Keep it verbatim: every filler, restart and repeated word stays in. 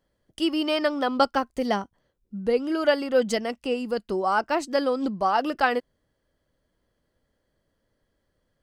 ಕಿವಿನೇ ನಂಗ್ ನಂಬಕ್ಕಾಗ್ತಿಲ್ಲ! ಬೆಂಗ್ಳೂರಲ್ಲಿರೋ ಜನಕ್ಕೆ ಇವತ್ತು ಆಕಾಶ್ದಲ್ ಒಂದ್ ಬಾಗ್ಲು ಕಾಣಿಸ್ತು!